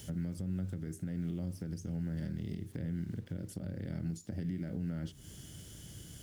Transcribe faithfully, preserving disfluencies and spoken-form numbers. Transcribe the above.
ما ظنك باثنين الله ثالثهما، يعني فاهم، يعني مستحيل يلاقونا عشان